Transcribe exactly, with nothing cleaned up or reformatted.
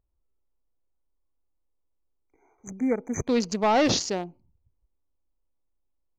сбер ты что издеваешься